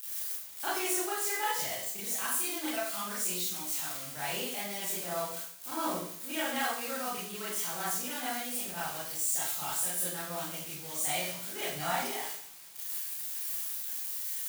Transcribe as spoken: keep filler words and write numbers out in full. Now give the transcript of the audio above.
Okay, so what's your budget? Because ask it in like a conversational tone, right? And then if they go, oh, we don't know, we were hoping you would tell us, we don't know anything about what this stuff costs. That's the number one thing people will say. We have no idea.